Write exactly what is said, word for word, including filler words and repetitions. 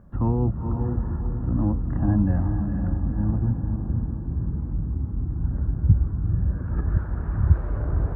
Tall, don't know what kind of elephant.